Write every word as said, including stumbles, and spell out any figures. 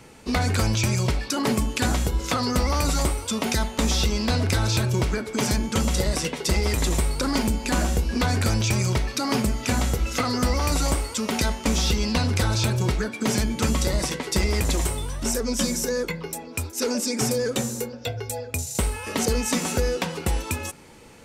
My country, Dominica, from Rosa to Capuchin and Cachaco, represent, don't hesitate to Dominica. My country, Dominica, from Rosa to Capuchin and Cachaco, represent, don't hesitate to seven six seven, seven six seven, seven six seven.